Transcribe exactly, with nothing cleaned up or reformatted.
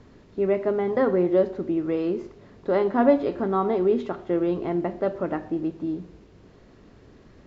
he recommended wages to be raised to encourage economic restructuring and better productivity